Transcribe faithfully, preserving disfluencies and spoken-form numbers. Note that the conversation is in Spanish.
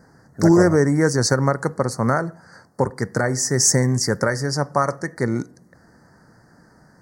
Tú deberías de hacer marca personal porque traes esencia, traes esa parte que... El,